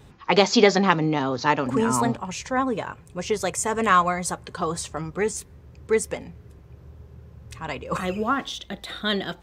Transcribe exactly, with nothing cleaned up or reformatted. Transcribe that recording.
I guess he doesn't have a nose. I don't Queensland, know. Queensland, Australia, which is like seven hours up the coast from Bris Brisbane. How'd I do? I watched a ton of